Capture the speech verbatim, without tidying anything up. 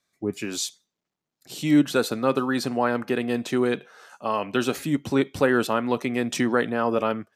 which is huge. That's another reason why I'm getting into it. Um, there's a few pl- players I'm looking into right now that I'm